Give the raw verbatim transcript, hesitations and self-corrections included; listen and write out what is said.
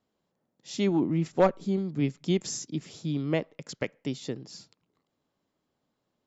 she would reward him with gifts if he met expectations